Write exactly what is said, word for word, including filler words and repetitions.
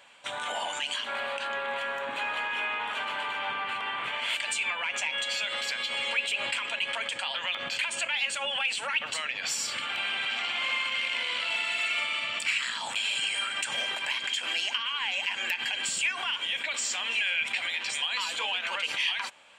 Warming up. Consumer Rights Act. Circumstantial. Breaching company protocol. Irrelevant. Customer is always right. Erroneous. How dare you talk back to me? I am the consumer. You've got some nerve coming into my I store and arresting my...